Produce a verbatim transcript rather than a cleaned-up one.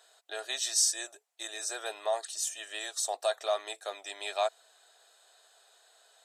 Le régicide et les événements qui suivirent sont acclamés comme des miracles.